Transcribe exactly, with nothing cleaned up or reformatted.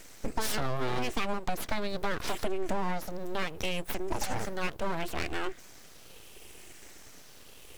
But I understand when they're scary about opening doors and not gates and this and not doors right now.